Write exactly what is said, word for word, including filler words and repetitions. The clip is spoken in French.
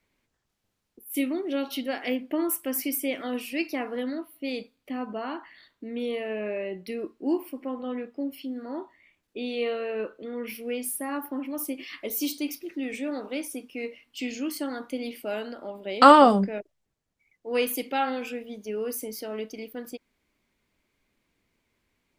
C'est bon, genre tu dois... Et pense parce que c'est un jeu qui a vraiment fait tabac, mais euh, de ouf pendant le confinement. Et euh, on jouait ça, franchement, c'est... Si je t'explique le jeu, en vrai, c'est que tu joues sur un téléphone, en vrai. Donc, Oh, euh, ouais, c'est pas un jeu vidéo, c'est sur le téléphone.